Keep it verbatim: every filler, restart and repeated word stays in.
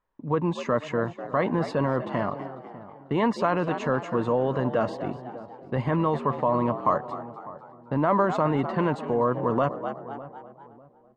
wooden structure right in the center of town. The inside of the church was old and dusty. The hymnals were falling apart. The numbers on the attendance board were left